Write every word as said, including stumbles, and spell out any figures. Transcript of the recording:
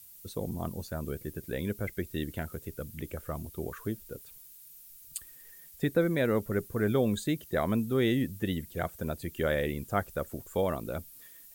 för sommaren och sen då ett lite längre perspektiv kanske titta blicka fram mot årsskiftet. Tittar vi mer då på det, på det långsiktiga, men då är ju drivkrafterna tycker jag är intakta fortfarande.